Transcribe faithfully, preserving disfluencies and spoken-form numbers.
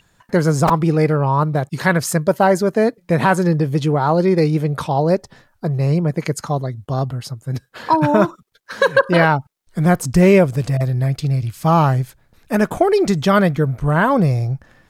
There's a zombie later on that you kind of sympathize with it, that has an individuality. They even call it a name. I think it's called like Bub or something. Oh, yeah. And that's Day of the Dead in nineteen eighty-five. And according to John Edgar Browning,